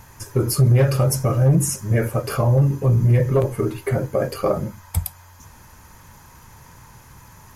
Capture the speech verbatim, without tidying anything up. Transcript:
Es wird zu mehr Transparenz, mehr Vertrauen und mehr Glaubwürdigkeit beitragen.